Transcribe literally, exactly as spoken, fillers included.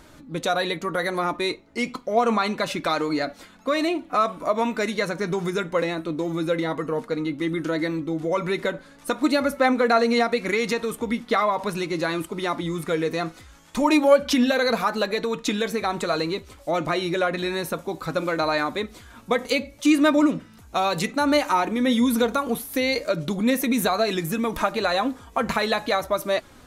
बेचारा electro dragon वहाँ पे एक और माइन का शिकार हो गया। कोई नहीं, अब अब हम कर ही क्या सकते हैं, दो विजर्ड पड़े हैं तो दो विजर्ड यहाँ पे ड्रॉप करेंगे, एक बेबी ड्रैगन, दो वॉल ब्रेकर, सब कुछ यहाँ पे स्पैम कर डालेंगे। यहाँ पे एक रेज है तो उसको भी क्या वापस लेके जाएं, उसको भी यहाँ पे यूज़ कर लेते हैं। थोड़ी बहुत चिल्लर अगर हाथ लग गए तो वो चिल्लर से काम चला लेंगे। और भाई ईगल आर्टिलरी ने सबको खत्म कर डाला यहाँ पे। बट एक चीज़ मैं बोलूँ, जितना मैं आर्मी में यूज़ करता हूँ उससे दुगने से भी ज़्यादा एलिक्सिर में उठा के लाया हूँ और ढाई लाख के आसपास मैं